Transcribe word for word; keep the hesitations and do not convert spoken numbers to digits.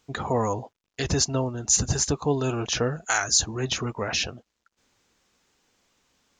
Hurrell, it is known in statistical literature as ridge regression.